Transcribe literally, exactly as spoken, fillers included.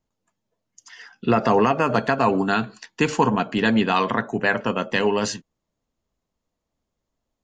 La teulada de cada una té forma piramidal recoberta de teules.